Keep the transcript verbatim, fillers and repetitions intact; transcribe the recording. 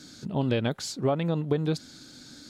on Linux, running on Windows